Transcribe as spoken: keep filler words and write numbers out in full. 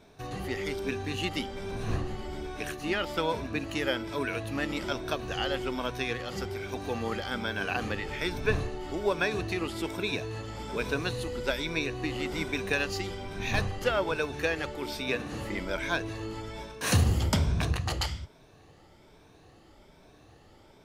في حزب البي جي دي اختيار سواء بن كيران أو العثماني القبض على جمرتي رئاسة الحكومة والأمانة العامة للحزب هو ما يثير السخرية وتمسك زعيمي البي جي دي بالكراسي حتى ولو كان كرسيا في مرحاض.